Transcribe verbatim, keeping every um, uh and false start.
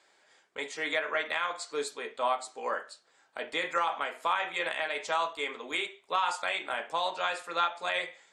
Make sure you get it right now exclusively at Doc Sports. I did drop my five unit N H L game of the week last night, and I apologize for that play.